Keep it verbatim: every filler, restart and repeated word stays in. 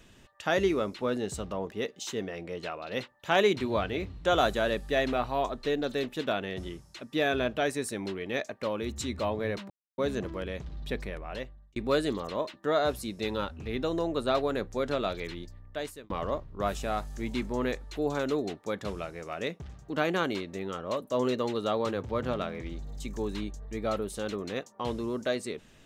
ထိုင်းလီဝန်ပွဲစဉ်ဆက်တောင်းဖြစ်ရှင်မြိုင်ခဲ့ကြပါတယ်။ထိုင်းလီဒူကနေတက်လာကြတဲ့ပြိုင်မဟောင်းအသင်းနှစ်သင်းဖြစ်တာနဲ့အညီအပြန်အလှန်တိုက်စစ်ဆင်မှုတွေနဲ့အတော်လေးကြည့်ကောင်းခဲ့တဲ့ပွဲစဉ်တစ်ပွဲလည်းဖြစ်ခဲ့ပါတယ်။ဒီပွဲစဉ်မှာတော့ Tra เอฟ ซี အသင်းက ၄ သုံး သုံး ကစားပွဲနဲ့ပွဲထွက်လာခဲ့ပြီးတိုက်စစ်မှာတော့ရုရှားရီတီပွန်နဲ့ကိုဟန်တို့ကိုပွဲထုတ်လာခဲ့ပါတယ်။ဥထိုင်းနာနေအသင်းကတော့ ၃ ၄ သုံး ကစားပွဲနဲ့ပွဲထွက်လာခဲ့ပြီးချီကိုစီရီကာဒိုဆန်တိုနဲ့အောင်သူတို့တိုက်စစ်